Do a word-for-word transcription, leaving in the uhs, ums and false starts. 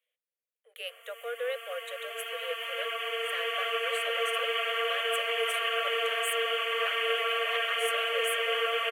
গেংটকৰ দৰে পৰ্যটনস্থলী এখনত যান-বাহনৰ চলাচল ইমান যে বিশৃংখলিত আছিল, তাক লৈ পেলাই আচৰিত হৈছিল।